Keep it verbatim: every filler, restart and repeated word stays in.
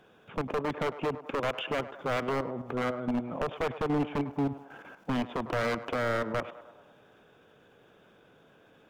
vom Publica Club beratschlagt gerade, ob wir einen Ausweichtermin finden. Und sobald äh, was